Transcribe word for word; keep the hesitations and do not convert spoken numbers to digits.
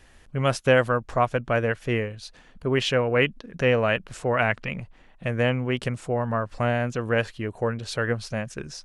We must therefore profit by their fears, but we shall await daylight before acting, and then we can form our plans of rescue according to circumstances.